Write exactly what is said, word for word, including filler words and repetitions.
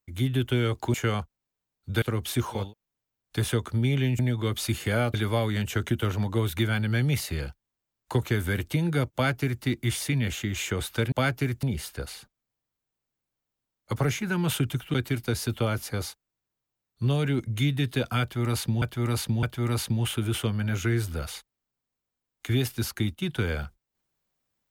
gydytojo Kučio, daktaro psichologo, tiesiog mylinčio psichiatro dalyvaujančio kito žmogaus gyvenime misija. Kokią vertingą patirtį išsinešė iš šios tarnystės patirtnystės. Aprašydamas sutiktų patirtas situacijas, noriu gydyti atviras, atviras, atviras mūsų visuomenės žaizdas. Kviesti skaitytoją